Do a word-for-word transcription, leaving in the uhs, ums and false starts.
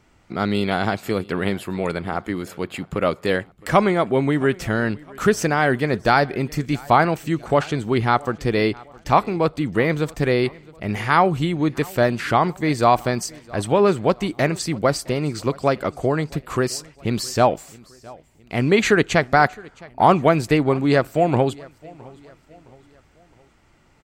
I mean, I feel like the Rams were more than happy with what you put out there. Coming up when we return, Chris and I are going to dive into the final few questions we have for today, talking about the Rams of today and how he would defend Sean McVay's offense, as well as what the N F C West standings look like according to Chris himself. And make sure to check back on Wednesday when we have former host